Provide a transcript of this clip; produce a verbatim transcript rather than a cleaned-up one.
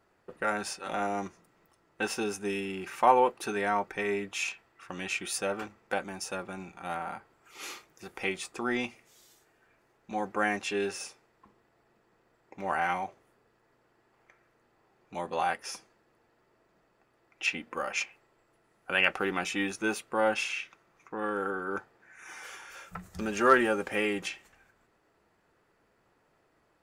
Guys, um, this is the follow-up to the Owl page from issue seven, Batman seven. Uh, this is page three. More branches, more owl, more blacks, cheap brush. I think I pretty much used this brush for the majority of the page.